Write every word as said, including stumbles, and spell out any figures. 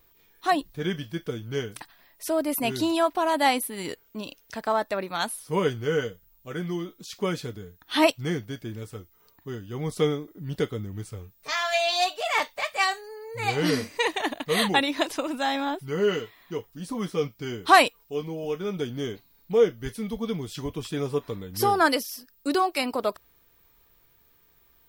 はい。テレビ出たいね。そうですね、えー、金曜パラダイスに関わっております。そうやね。あれの司会者で、はい。ね、出ていなさる。山本さん見たかね、梅さん。かわいいきだったじゃんね。ねありがとうございます。ねえ。いや、磯部さんって、はい。あの、あれなんだいね。前別のとこでも仕事してなさったんだよね。そうなんです。うどん県こと